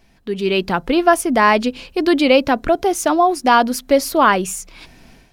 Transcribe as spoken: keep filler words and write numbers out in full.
do direito à privacidade e do direito à proteção aos dados pessoais.